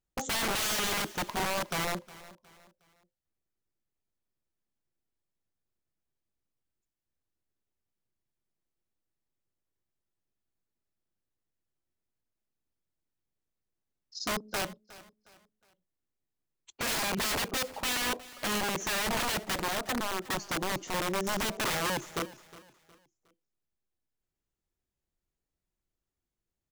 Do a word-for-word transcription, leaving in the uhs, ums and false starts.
Súper. Claro, yo hace poco en esa era de periodo que me gustó mucho, no sé si te la viste.